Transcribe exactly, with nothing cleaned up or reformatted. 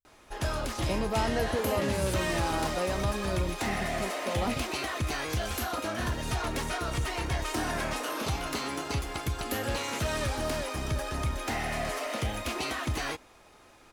Onu ben de kullanıyorum ya. Dayanamıyorum çünkü çok kolay.